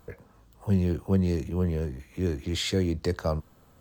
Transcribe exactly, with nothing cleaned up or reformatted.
When you when you when you, you, you show your dick on